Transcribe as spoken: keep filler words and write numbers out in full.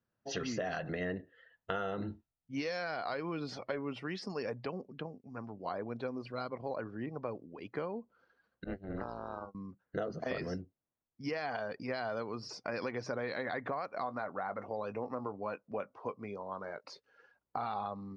So sad, man. Um, yeah, I was I was recently, I don't don't remember why I went down this rabbit hole. I was reading about Waco. Mm-hmm. Um, that was a fun I, one. Yeah, yeah, that was, I, like I said, I, I got on that rabbit hole. I don't remember what, what put me on it. Um,